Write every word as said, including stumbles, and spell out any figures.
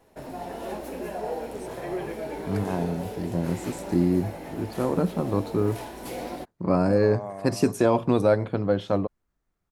Ja, Digga, es ist die Britta oder Charlotte. Weil, hätte ich Ah, jetzt ja auch nur sagen können, weil Charlotte